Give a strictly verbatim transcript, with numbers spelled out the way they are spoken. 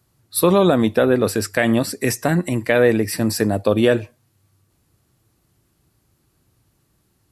Sólo la mitad de los escaños están en cada elección senatorial.